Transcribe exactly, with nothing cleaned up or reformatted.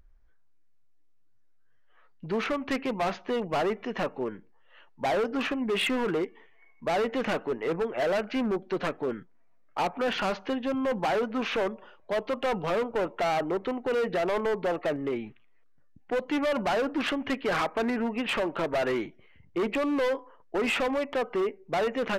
দূষণ থেকে বাঁচতে বাড়িতে থাকুন। বায়ু দূষণ বেশি হলে বাড়িতে থাকুন এবং অ্যালার্জি মুক্ত থাকুন। আপনার স্বাস্থ্যের জন্য বায়ু দূষণ কতটা ভয়ঙ্কর তা নতুন করে জানানোর দরকার নেই। প্রতিবার বায়ু দূষণ থেকে হাঁপানি রোগীর সংখ্যা বাড়ে, এই জন্য ওই সময়টাতে বাড়িতে থাকা